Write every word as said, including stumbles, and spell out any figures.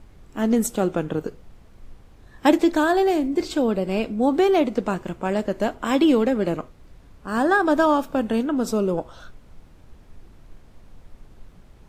Uninstall பண்றது. அடுத்து காலையில எந்திரிச்ச உடனே மொபைல் எடுத்து பாக்குற பழக்கத்தை அடியோட விடணும். அலாம தான் ஆஃப் பண்றேன்னு நம்ம சொல்லுவோம்.